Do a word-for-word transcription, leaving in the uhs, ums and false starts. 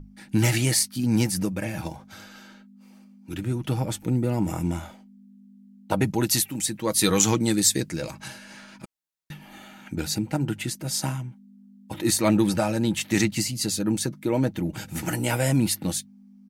Nevěstí nic dobrého. Kdyby u toho aspoň byla máma. Ta by policistům situaci rozhodně vysvětlila. Byl jsem tam dočista sám. Od Islandu vzdálený čtyři tisíce sedm set kilometrů v mrňavé místnosti.